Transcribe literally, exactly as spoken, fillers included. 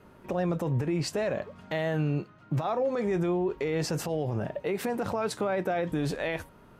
alleen maar tot drie sterren. En waarom ik dit doe is het volgende. Ik vind de geluidskwaliteit dus echt